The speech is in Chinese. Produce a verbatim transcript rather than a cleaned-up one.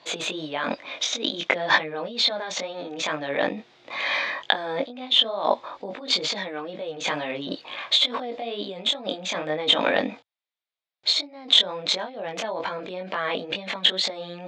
C C 一样，是一个很容易受到声音影响的人。呃，应该说哦，我不只是很容易被影响而已，是会被严重影响的那种人。是那种只要有人在我旁边把影片放出声音，